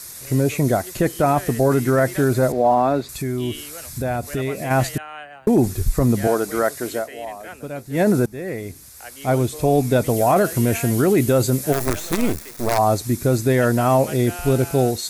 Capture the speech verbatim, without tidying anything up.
Commission got kicked off the board of directors at W A S to that they asked moved from the board of directors at W A S. But at the end of the day, I was told that the Water Commission really doesn't oversee W A S because they are now a political